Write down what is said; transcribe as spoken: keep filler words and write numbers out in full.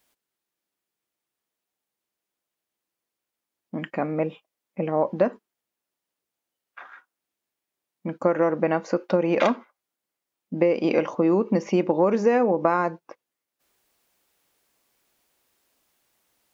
ونكمل العقدة، نكرر بنفس الطريقة باقي الخيوط، نسيب غرزة وبعد